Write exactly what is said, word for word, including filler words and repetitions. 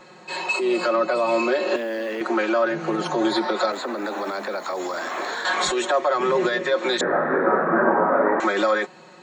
कि कनौटा गांव में एक महिला और एक पुरुष को किसी प्रकार से बंधक बना के रखा हुआ है। सूचना पर हम लोग गए थे अपने महिला और एक